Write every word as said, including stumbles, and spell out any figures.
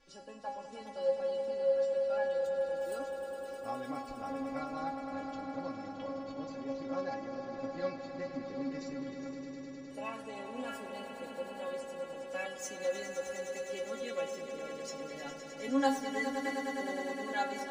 setenta por ciento de fallecidos respecto al año dos mil veintidós. Además, la delegada ha hecho un llamamiento a la responsabilidad ciudadana y a la utilización de criterios de seguridad. Tras de un accidente con una víctima mortal, sigue habiendo gente que no lleva el cinturón de seguridad. En un accidente con una víctima